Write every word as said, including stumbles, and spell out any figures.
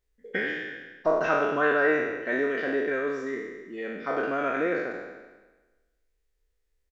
حط حبه ميه بقى ايه، خليهم يخلي كده رز ايه، حبه ميه مغليه.